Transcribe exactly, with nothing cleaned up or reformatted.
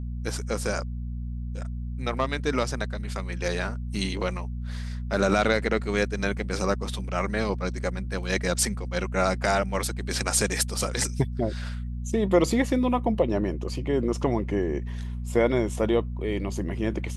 Es- o sea, normalmente lo hacen acá en mi familia ya, y bueno, a la larga creo que voy a tener que empezar a acostumbrarme o prácticamente voy a quedar sin comer cada, cada almuerzo que empiecen a hacer esto, ¿sabes? Sí, pero sigue siendo un acompañamiento, así que no es como que sea necesario, eh, no sé, imagínate que